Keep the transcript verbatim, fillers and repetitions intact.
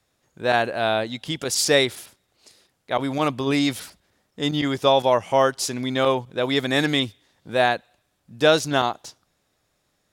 that uh, you keep us safe. God, we want to believe in you with all of our hearts, and we know that we have an enemy that does not